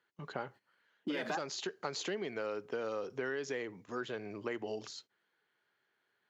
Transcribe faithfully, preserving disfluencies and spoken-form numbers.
Okay. Yeah, because yeah, on st- on streaming, the the there is a version labeled